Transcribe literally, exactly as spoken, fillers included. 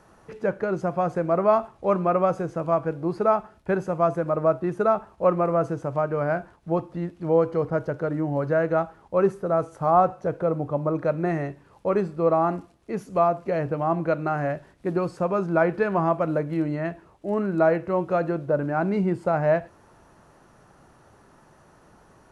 चक्कर सफ़ा से मरवा और मरवा से सफ़ा फिर दूसरा, फिर सफ़ा से मरवा तीसरा और मरवा से सफ़ा जो है वो ती, वो चौथा चक्कर यूँ हो जाएगा। और इस तरह सात चक्कर मुकम्मल करने हैं। और इस दौरान इस बात का एहतमाम करना है कि जो सब्ज़ लाइटें वहाँ पर लगी हुई हैं उन लाइटों का जो दरमियानी हिस्सा है